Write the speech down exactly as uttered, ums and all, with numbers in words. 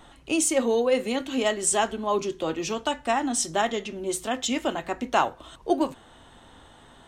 encerrou o evento realizado no Auditório J K, na cidade administrativa, na capital. O governo